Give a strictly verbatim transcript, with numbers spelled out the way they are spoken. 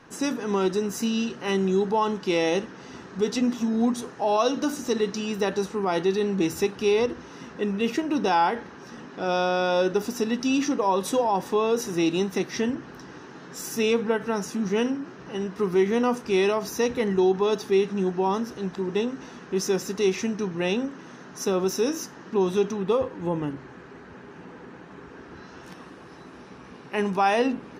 emergency and newborn care, which includes all the facilities that is provided in basic care. In addition to that, uh, the facility should also offer cesarean section, safe blood transfusion, and provision of care of sick and low birth weight newborns, including resuscitation, to bring services closer to the woman. And while